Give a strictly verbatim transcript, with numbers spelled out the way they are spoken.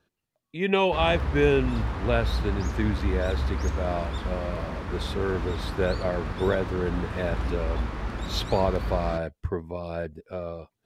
You know, I've been less than enthusiastic about, uh, the service that our brethren at, um, Spotify provide, uh